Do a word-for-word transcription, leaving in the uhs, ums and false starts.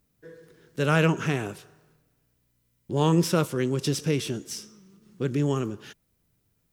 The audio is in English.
that I don't have. Long suffering, which is patience, would be one of them.